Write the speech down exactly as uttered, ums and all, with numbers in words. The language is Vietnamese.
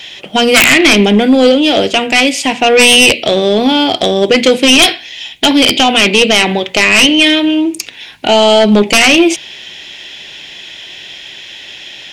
hoang dã này mà nó nuôi giống như ở trong cái safari ở ở bên châu Phi á, nó sẽ cho mày đi vào một cái um, uh, một cái